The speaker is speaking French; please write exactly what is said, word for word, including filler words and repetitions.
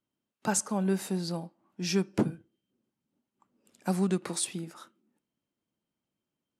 parce qu'en le faisant, je peux. À vous de poursuivre.